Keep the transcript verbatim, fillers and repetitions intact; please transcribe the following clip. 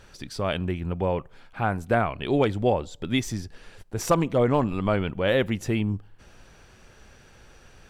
most exciting league in the world, hands down. It always was, but this is there's something going on at the moment where every team